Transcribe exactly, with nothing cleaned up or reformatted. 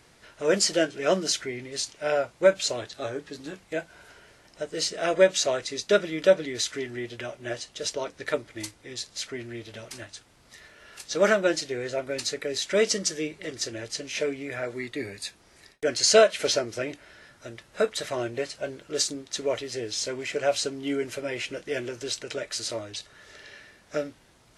Oh, incidentally, on the screen is our website, I hope, isn't it? Yeah. Uh, this, our website is w w w dot screen reader dot net, just like the company is screen reader dot net. So what I'm going to do is I'm going to go straight into the internet and show you how we do it. We're going to search for something and hope to find it and listen to what it is. So we should have some new information at the end of this little exercise. Um,